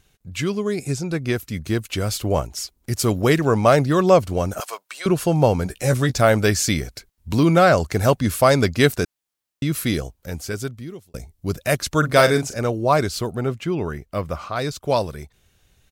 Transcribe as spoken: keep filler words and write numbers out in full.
Jewelry isn't a gift you give just once. It's a way to remind your loved one of a beautiful moment every time they see it. Blue Nile can help you find the gift that you feel and says it beautifully, with expert guidance and a wide assortment of jewelry of the highest quality.